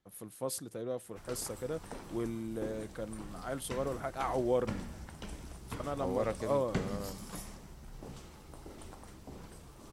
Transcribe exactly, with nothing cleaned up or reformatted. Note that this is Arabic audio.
في الفصل تقريبا في الحصه كده، واللي كان عيل صغير ولا حاجه عورني، فانا لما اه